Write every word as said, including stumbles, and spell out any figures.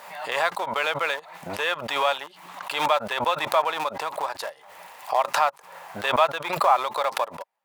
ଏହାକୁ ବେଳେବେଳେ ଦେବ ଦିୱାଲି କିମ୍ବା ଦେବ ଦୀପାବଳି ମଧ୍ୟ କୁହାଯାଏ, ଅର୍ଥାତ୍ ଦେବାଦେବୀଙ୍କ ଆଲୋକର ପର୍ବ।